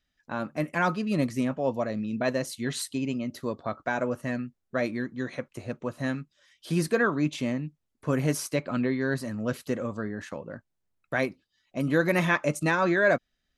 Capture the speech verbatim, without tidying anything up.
Um, and, and I'll give you an example of what I mean by this. You're skating into a puck battle with him, right? You're, you're hip to hip with him. He's going to reach in, put his stick under yours and lift it over your shoulder, right? And you're going to have, it's now you're at a